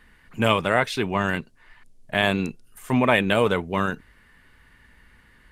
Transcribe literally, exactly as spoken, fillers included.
No, there actually weren't. And from what I know, there weren't